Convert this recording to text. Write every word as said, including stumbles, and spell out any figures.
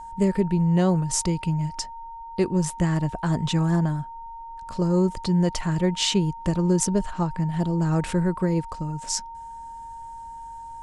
There could be no mistaking it. It was that of Aunt Joanna, clothed in the tattered sheet that Elizabeth Hawken had allowed for her grave clothes.